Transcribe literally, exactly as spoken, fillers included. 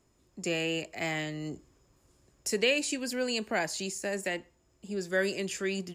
day, and today she was really impressed. She says that he was very intrigued